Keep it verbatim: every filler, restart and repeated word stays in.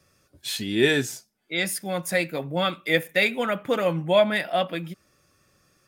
She is. It's gonna take a woman if they're gonna put a woman up against